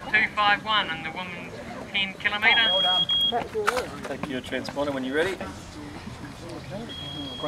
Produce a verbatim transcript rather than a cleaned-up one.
two five one and the woman's ten kilometre. Take your transponder when you're ready.